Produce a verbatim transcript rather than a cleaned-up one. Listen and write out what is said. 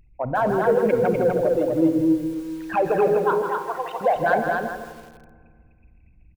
ก่อนหน้านี้ก็เห็นทำเป็นปกติดีใครจะดูขนาดแบบนั้น